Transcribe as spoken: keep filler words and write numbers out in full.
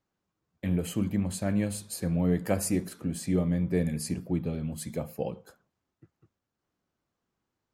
En los últimos años se mueve casi exclusivamente en el circuito de música folk.